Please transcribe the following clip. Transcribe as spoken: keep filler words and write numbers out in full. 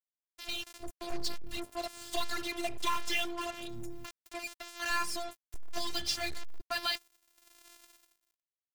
Give me the goddamn money. Asshole, pull the trick. My life.